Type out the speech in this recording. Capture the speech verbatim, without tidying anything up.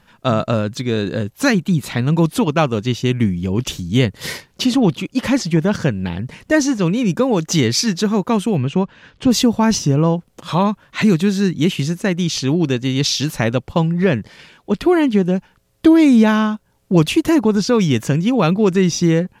呃呃这个呃在地才能够做到的这些旅游体验。其实我觉一开始觉得很难，但是总经理跟我解释之后告诉我们说，做绣花鞋咯，好，还有就是也许是在地食物的这些食材的烹饪，我突然觉得对呀，我去泰国的时候也曾经玩过这些，